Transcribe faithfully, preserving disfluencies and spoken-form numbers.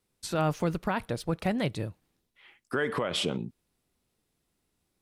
uh, for the practice? What can they do? Great question.